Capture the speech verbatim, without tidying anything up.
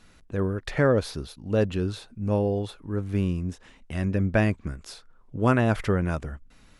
There were terraces, ledges, knolls, ravines, and embankments, one after another.